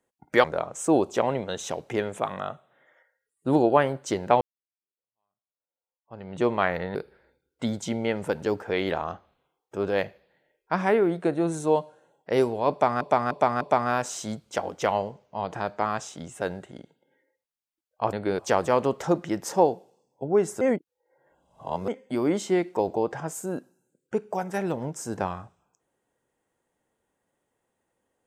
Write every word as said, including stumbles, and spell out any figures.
不要的啊，是我教你们的小偏方啊。如果万一捡到，哦，你们就买那个低筋面粉就可以啦，对不对？啊，还有一个就是说，哎，我要帮他帮他帮他帮他洗脚脚哦，他帮他洗身体，哦，那个脚脚都特别臭，哦、为什么？因为哦，有一些狗狗它是被关在笼子的啊。